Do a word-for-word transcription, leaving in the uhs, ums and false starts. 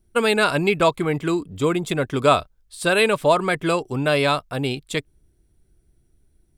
అవసరమైన అన్ని డాక్యుమెంట్లు జోడించినట్లుగా సరైన ఫార్మాట్లో ఉన్నాయా అని చెక్.